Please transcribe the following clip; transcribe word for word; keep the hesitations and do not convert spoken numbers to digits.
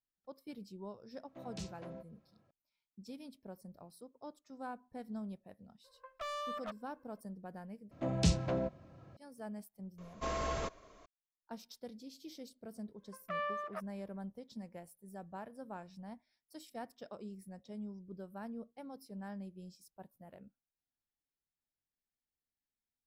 potwierdziło, że obchodzi walentynki. dziewięć procent osób odczuwa pewną niepewność. Tylko dwa procent badanych związane z tym dniem. Aż czterdzieści sześć procent uczestników uznaje romantyczne gesty za bardzo ważne, co świadczy o ich znaczeniu w budowaniu emocjonalnej więzi z partnerem.